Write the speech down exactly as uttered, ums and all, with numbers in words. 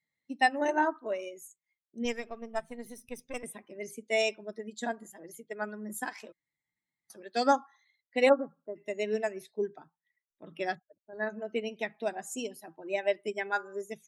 cita nueva, pues mis recomendaciones es que esperes a que ver si te, como te he dicho antes, a ver si te mando un mensaje. Sobre todo, creo que te, te debe una disculpa, porque las personas no tienen que actuar así, o sea, podía haberte llamado desde